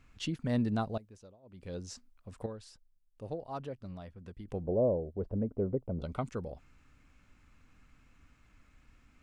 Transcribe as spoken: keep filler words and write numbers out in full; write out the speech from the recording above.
Chief Man did not like this at all because, of course, the whole object in life of the people below was to make their victims uncomfortable.